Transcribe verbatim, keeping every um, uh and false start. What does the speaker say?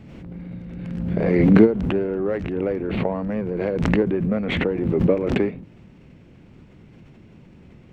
a good uh, regulator for me that had good administrative ability.